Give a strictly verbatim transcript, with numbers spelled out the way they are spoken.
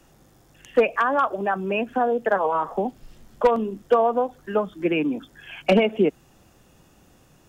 se haga una mesa de trabajo con todos los gremios. Es decir,